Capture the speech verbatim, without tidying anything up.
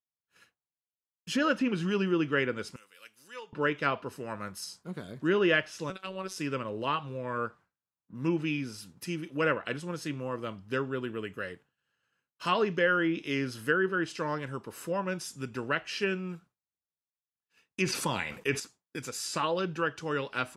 Shayla Team was really, really great in this movie. Like, real breakout performance. Okay. Really excellent. I want to see them in a lot more movies, T V, whatever. I just want to see more of them. They're really, really great. Halle Berry is very, very strong in her performance. The direction is fine. It's it's a solid directorial effort.